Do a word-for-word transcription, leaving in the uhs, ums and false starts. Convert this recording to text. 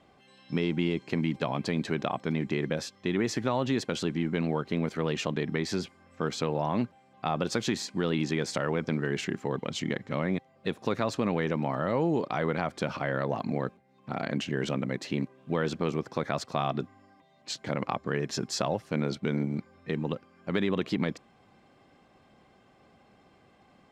maybe it can be daunting to adopt a new database database technology, especially if you've been working with relational databases for so long. Uh, but it's actually really easy to get started with and very straightforward once you get going. If ClickHouse went away tomorrow, I would have to hire a lot more uh, engineers onto my team. Whereas opposed with ClickHouse Cloud, it just kind of operates itself and has been able to, I've been able to keep my